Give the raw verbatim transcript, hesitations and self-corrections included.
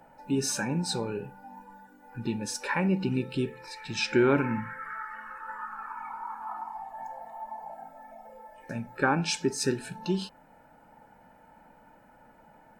wie es sein soll, an dem es keine Dinge gibt, die stören. Ein ganz speziell für dich